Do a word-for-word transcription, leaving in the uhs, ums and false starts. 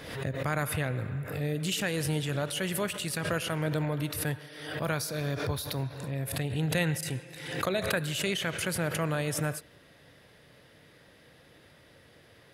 parafialnym. Dzisiaj jest Niedziela Trzeźwości, zapraszamy do modlitwy oraz postu w tej intencji. Kolekta dzisiejsza przeznaczona jest na